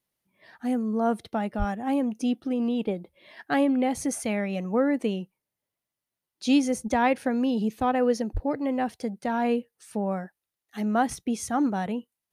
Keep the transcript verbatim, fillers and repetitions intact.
I am loved by God. I am deeply needed. I am necessary and worthy. Jesus died for me. He thought I was important enough to die for. I must be somebody.